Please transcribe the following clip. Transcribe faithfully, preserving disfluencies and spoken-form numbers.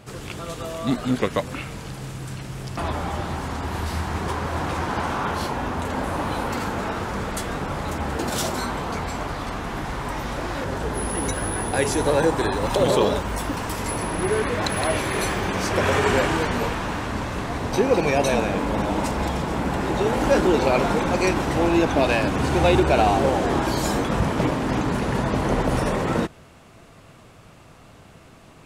うん、よかった。哀愁漂ってるでしょ。そう。中国でも嫌だよね。中国ぐらいそうでしょ。あのこれだけこうやっぱね人がいるから。